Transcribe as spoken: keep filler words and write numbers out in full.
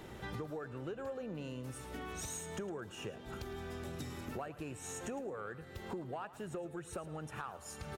The word literally means stewardship. Like a steward who watches over someone's house.